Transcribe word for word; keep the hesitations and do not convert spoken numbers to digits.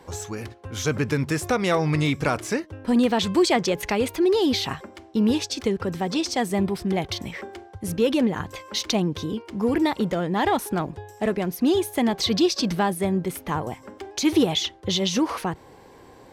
Żeby dentysta miał mniej pracy? Ponieważ buzia dziecka jest mniejsza i mieści tylko dwadzieścia zębów mlecznych. Z biegiem lat szczęki, górna i dolna rosną, robiąc miejsce na trzydzieści dwa zęby stałe. Czy wiesz, że żuchwa